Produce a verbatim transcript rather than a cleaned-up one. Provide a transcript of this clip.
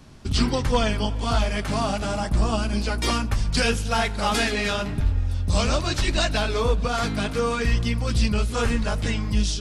You mo coge, mo pare con, and I con, and con, just like chameleon. All over Chigada, low back, and oh, Igimoji, no sorry, nothing you should.